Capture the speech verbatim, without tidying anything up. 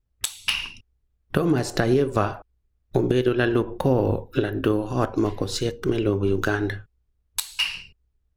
Thomas Tayeva obedo lalup kor ladwo ot moko cik me lobo Uganda.